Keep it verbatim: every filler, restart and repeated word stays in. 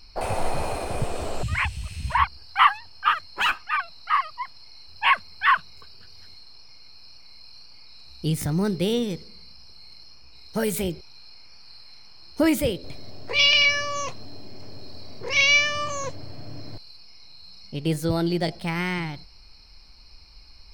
Is someone there? Who is it? Who is it? It is only the cat.